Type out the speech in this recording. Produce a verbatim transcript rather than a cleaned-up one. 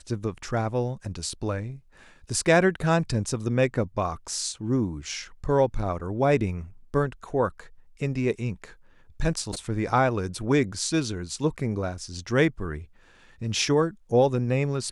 of travel and display, the scattered contents of the makeup box, rouge, pearl powder, whiting, burnt cork, India ink, pencils for the eyelids, wigs, scissors, looking glasses, drapery, in short, all the nameless